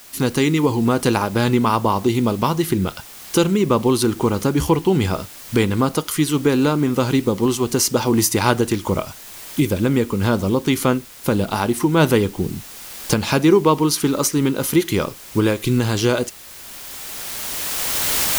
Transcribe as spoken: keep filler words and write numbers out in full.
اثنتين وهما تلعبان مع بعضهما البعض في الماء. ترمي بابلز الكرة بخرطومها بينما تقفز بيلا من ظهر بابلز وتسبح لاستعادة الكرة. إذا لم يكن هذا لطيفا فلا أعرف ماذا يكون. تنحدر بابلز في الأصل من أفريقيا ولكنها جاءت